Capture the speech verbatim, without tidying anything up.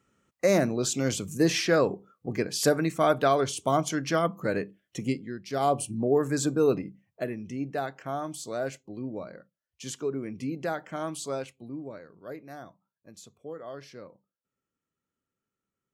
And listeners of this show will get a seventy-five dollars sponsored job credit to get your jobs more visibility at Indeed.com slash Blue Wire. Just go to Indeed.com slash Blue Wire right now and support our show.